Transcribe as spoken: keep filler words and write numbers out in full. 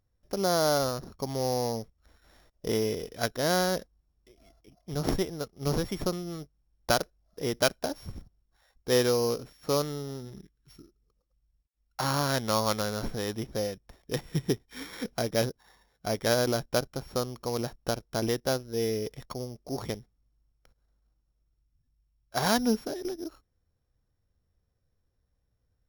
La, como eh, acá no sé, no, no sé si son tar- eh, tartas, pero son... Ah, no, no, no sé, es diferente. Acá, acá las tartas son como las tartaletas de... Es como un kuchen. Ah, no sabes lo que...